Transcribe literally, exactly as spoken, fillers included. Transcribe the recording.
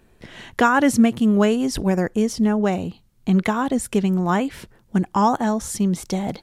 God is making ways where there is no way, and God is giving life when all else seems dead.